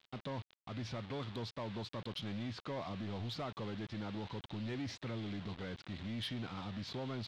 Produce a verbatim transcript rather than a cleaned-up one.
na to, aby sa dlh dostal dostatočne nízko, aby ho Husákove deti na dôchodku nevystrelili do gréckych výšin a aby Slovensko